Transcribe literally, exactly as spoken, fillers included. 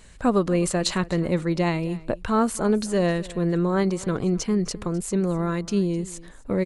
Probably such happen every day, but pass unobserved when the mind is not intent upon similar ideas or